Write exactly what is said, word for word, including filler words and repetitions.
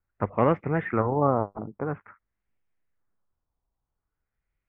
طب خلاص ماشي لو هو كده.